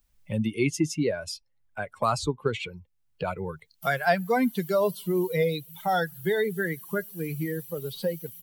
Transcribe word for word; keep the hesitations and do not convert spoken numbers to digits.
and the A C C S at classical christian dot org. All right, I'm going to go through a part very, very quickly here for the sake of